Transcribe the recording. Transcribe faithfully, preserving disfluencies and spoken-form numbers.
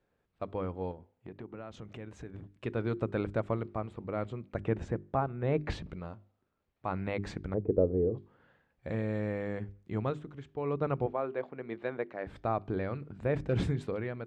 θα πω εγώ. Γιατί ο Μπράνσον κέρδισε και τα δύο τα τελευταία φάουλ πάνω στον Μπράνσον. Τα κέρδισε πανέξυπνα. Πανέξυπνα και τα δύο. Ε, οι ομάδες του Chris Paul όταν αποβάλλονται έχουν μηδέν δεκαεπτά πλέον. Δεύτερο στην ιστορία με